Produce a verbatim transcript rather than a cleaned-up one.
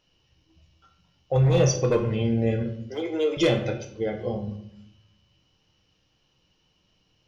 On nie jest podobny innym. Nigdy nie widziałem takiego jak on.